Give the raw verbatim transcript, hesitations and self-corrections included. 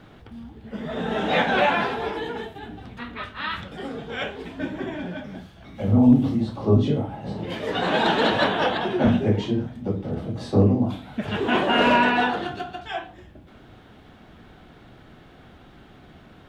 Everyone, please close your eyes and picture the perfect soda line.